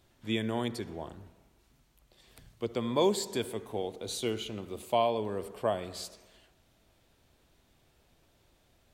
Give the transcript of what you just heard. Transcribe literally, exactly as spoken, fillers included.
the Anointed One. But the most difficult assertion of the follower of Christ